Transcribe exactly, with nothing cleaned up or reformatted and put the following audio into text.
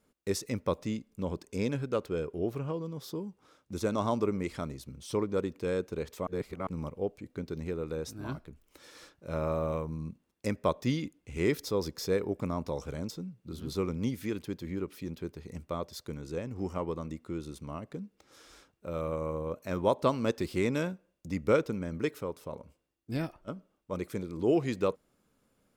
Is empathie nog het enige dat wij overhouden of zo? Er zijn nog andere mechanismen. Solidariteit, rechtvaardigheid, noem maar op. Je kunt een hele lijst ja. maken. Um, empathie heeft, zoals ik zei, ook een aantal grenzen. Dus we zullen niet vierentwintig uur op vierentwintig empathisch kunnen zijn. Hoe gaan we dan die keuzes maken? Uh, en wat dan met degenen die buiten mijn blikveld vallen? Ja. Huh? Want ik vind het logisch dat